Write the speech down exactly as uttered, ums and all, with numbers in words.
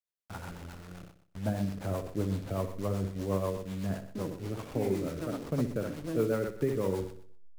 uh, men's health, women's health, runner's world, Netflix, there's a whole load, about twenty-seven. So they're a big old